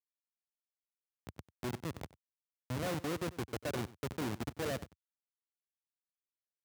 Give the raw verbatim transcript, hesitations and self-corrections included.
No hay modo de tocar el toque de disco a la